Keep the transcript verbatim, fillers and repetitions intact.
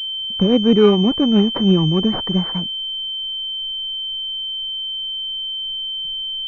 テーブルを元の位置にお戻しください。